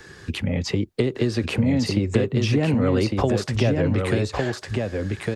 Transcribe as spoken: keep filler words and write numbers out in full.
community. It is a community that generally pulls together because pulls together because